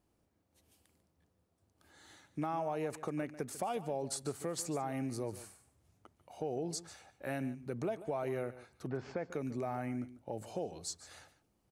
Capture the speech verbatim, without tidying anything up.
Now I have connected five volts to the first lines of holes and the black wire to the second line of holes.